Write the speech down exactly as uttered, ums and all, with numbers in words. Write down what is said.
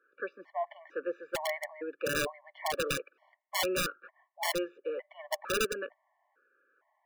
person smoking, so this is the way that we would go. We would try to, like, bring up what is it, you know, the part of them that